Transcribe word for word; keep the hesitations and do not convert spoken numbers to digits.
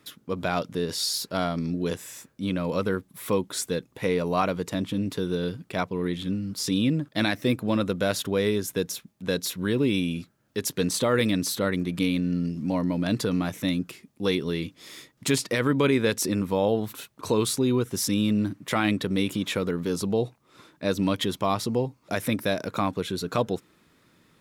about this um, with, you know, other folks that pay a lot of attention to the Capital Region scene. And I think one of the best ways that's that's really it's been starting and starting to gain more momentum, I think, lately. Just everybody that's involved closely with the scene trying to make each other visible as much as possible. I think that accomplishes a couple.